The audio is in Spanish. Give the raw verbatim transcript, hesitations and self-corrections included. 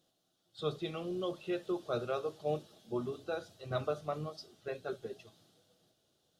Sostiene un objeto cuadrado con volutas en ambas manos frente al pecho.